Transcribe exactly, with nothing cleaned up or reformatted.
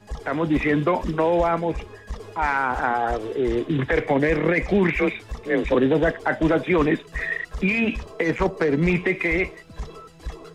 Estamos diciendo no vamos a, a eh, interponer recursos eh, sobre esas acusaciones, y eso permite que